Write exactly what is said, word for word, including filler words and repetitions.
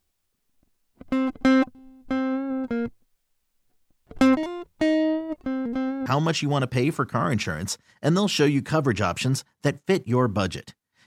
How much you want to pay for car insurance, and they'll show you coverage options that fit your budget.